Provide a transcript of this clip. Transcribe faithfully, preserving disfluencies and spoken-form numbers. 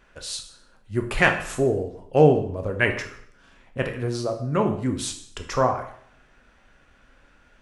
You can't fool old Mother Nature, and it is of no use to try.